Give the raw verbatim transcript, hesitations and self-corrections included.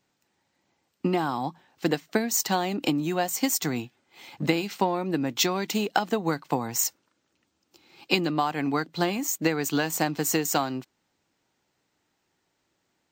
Now, for the first time in U S history, they form the majority of the workforce. In the modern workplace, there is less emphasis on